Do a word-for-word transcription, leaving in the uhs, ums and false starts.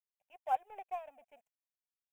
பல் முளைக்க ஆரம்பிச்சிருச்சு.